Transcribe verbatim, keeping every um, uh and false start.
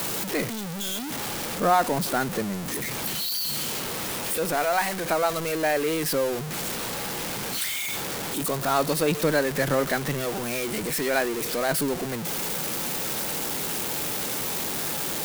¿Sí? Uh-huh. Prueba constantemente. Entonces ahora la gente está hablando mierda de Lizzo y contando todas esas historias de terror que han tenido con ella y qué sé yo, la directora de su documental.